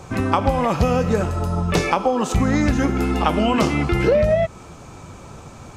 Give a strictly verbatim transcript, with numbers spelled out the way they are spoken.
I wanna hug you, I wanna squeeze you, I wanna